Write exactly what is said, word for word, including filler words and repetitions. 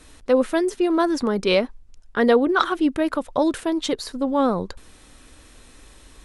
They were friends of your mother's, my dear, and I would not have you break off old friendships for the world.